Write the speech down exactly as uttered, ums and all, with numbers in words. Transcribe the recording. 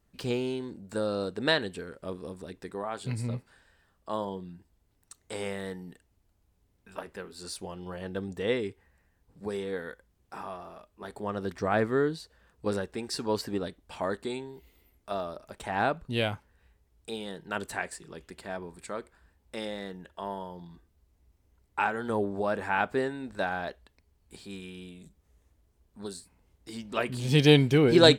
became the the manager of, of like the garage and mm-hmm. stuff. Um, and like there was this one random day where uh like one of the drivers was I think supposed to be like parking uh, a cab. Yeah. And not a taxi, like the cab of a truck. And um I don't know what happened that he was he like he, he didn't do it. He like